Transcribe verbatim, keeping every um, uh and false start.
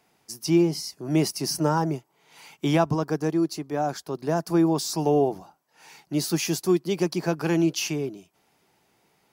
здесь вместе с нами. И я благодарю Тебя, что для Твоего Слова не существует никаких ограничений.